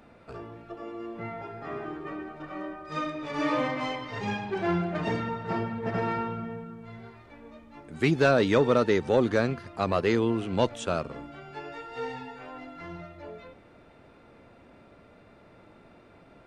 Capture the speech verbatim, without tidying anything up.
Vida y obra de Wolfgang Amadeus Mozart.